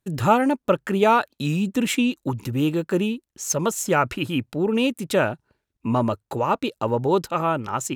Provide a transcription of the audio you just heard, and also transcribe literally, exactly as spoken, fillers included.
निर्धारणप्रक्रिया ईदृशी उद्वेगकरी, समस्याभिः पूर्णेति च मम क्वापि अवबोधः नासीत्।